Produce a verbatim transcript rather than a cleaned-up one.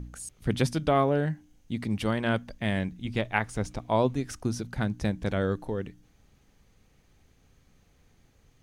For just a dollar, you can join up and you get access to all the exclusive content that I record